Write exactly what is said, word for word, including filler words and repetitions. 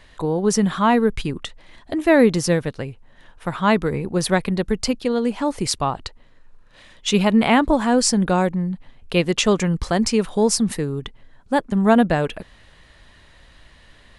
School was in high repute, and very deservedly, for Highbury was reckoned a particularly healthy spot. She had an ample house and garden, gave the children plenty of wholesome food, let them run about